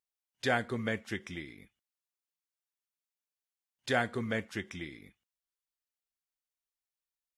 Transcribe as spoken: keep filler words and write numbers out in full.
Diametrically. Diametrically.